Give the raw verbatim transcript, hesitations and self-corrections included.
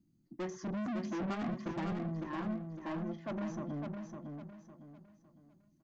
Bis zu diesem Thema im vergangenen Jahr zeigen sich Verbesserungen.